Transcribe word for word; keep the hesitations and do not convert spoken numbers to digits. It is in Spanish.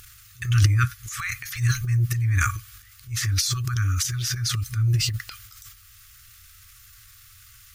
En realidad fue finalmente liberado y se alzó para hacerse sultán de Egipto.